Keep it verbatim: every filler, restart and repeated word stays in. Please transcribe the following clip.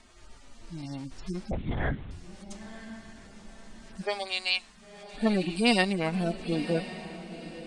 And then when you need to come again, you don't have to go